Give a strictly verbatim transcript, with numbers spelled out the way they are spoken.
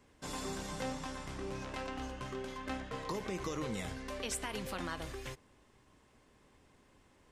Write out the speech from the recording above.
COPE Coruña. Estar informado.